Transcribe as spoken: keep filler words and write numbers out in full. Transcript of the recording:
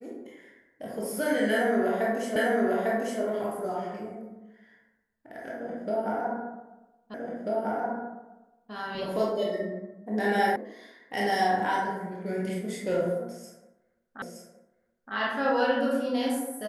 خصوصا ان انا ما بحبش انا ما بحبش اروح افراح يعني. آه، ف ف بفضل ان انا انا قاعده في البيت، ما عنديش مشكله خالص. عارفة برضو في ناس